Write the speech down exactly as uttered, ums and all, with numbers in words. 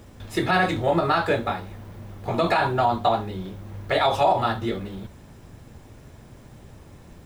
สิบห้านาทีผมว่ามันมากเกินไปผมต้องการนอนตอนนี้ไปเอาเขาออกมาเดี๋ยวนี้